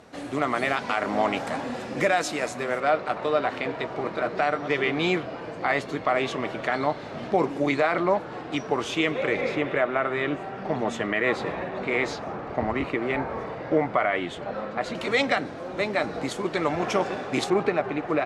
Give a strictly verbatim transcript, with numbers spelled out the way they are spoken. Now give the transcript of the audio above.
de una manera armónica. Gracias de verdad a toda la gente por tratar de venir a este paraíso mexicano, por cuidarlo y por siempre, siempre hablar de él como se merece, que es, como dije bien, un paraíso. Así que vengan, vengan, disfrútenlo mucho, disfruten la película